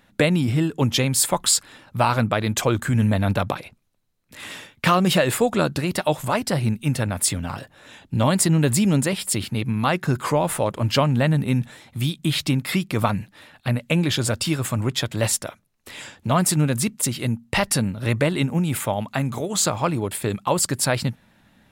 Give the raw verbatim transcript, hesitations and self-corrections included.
Benny Hill und James Fox waren bei den tollkühnen Männern dabei. Karl Michael Vogler drehte auch weiterhin international. neunzehnhundertsiebenundsechzig neben Michael Crawford und John Lennon in »Wie ich den Krieg gewann«, eine englische Satire von Richard Lester. neunzehnhundertsiebzig in Patton, Rebell in Uniform, ein großer Hollywood-Film, ausgezeichnet